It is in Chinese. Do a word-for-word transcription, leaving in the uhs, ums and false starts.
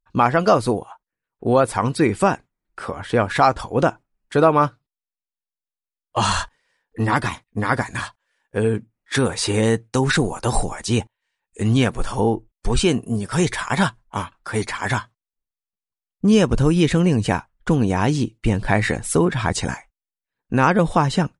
马上告诉我，窝藏罪犯可是要杀头的，知道吗？啊，哪敢哪敢呐！呃，这些都是我的伙计，聂捕头，不信你可以查查啊，可以查查。聂捕头一声令下，众衙役便开始搜查起来，拿着画像